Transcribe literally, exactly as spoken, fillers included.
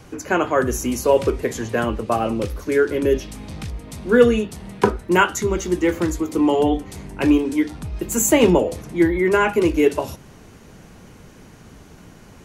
It's kind of hard to see, so I'll put pictures down at the bottom with clear image. Really, not too much of a difference with the mold. I mean, you're, it's the same mold. You're, you're not going to get a